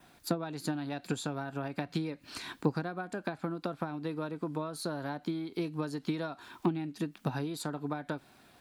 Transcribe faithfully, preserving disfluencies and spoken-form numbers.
चौवालिस जना यात्रु सवार रहेका थिए। पोखराबाट काठमाडौँतर्फ आउँदै गरेको बस राति एक बजेतिर अनियन्त्रित भई सडकबाट